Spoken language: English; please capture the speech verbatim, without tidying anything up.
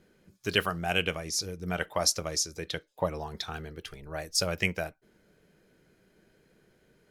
the different Meta devices, the Meta Quest devices, they took quite a long time in between, right? So I think that